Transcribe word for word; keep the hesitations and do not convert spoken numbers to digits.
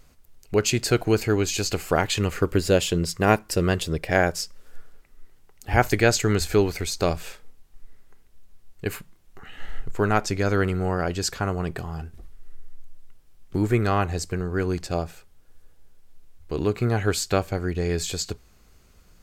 What she took with her was just a fraction of her possessions, not to mention the cats. Half the guest room is filled with her stuff. If if we're not together anymore, I just kind of want it gone. Moving on has been really tough. But looking at her stuff every day is just a